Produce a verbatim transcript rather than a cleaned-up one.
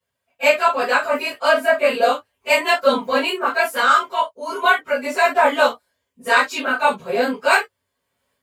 एका पदा खातीर अर्ज केल्लो तेन्ना कंपनीन म्हाका सामको उर्मट प्रतिसाद धाडलो, जाची म्हाका भयंकर